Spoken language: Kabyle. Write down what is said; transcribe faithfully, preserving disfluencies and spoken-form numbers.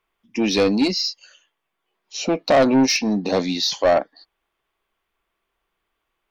dduzan-is s uṭaluc n ddheb yeṣfan.